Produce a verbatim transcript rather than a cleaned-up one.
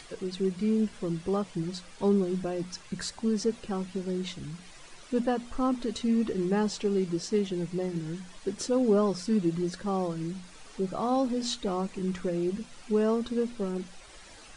that was redeemed from bluffness only by its exquisite calculation. With that promptitude and masterly decision of manner that so well suited his calling, with all his stock in trade well to the front,